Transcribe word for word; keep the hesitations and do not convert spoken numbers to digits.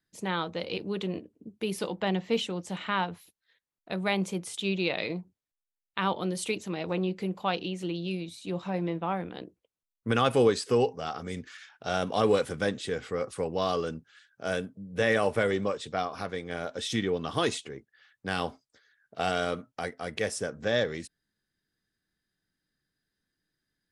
now that it wouldn't be sort of beneficial to have a rented studio out on the street somewhere when you can quite easily use your home environment. I mean, I've always thought that. I mean, um, I worked for Venture for, for a while, and, and they are very much about having a, a studio on the high street. Now, um, I, I guess that varies.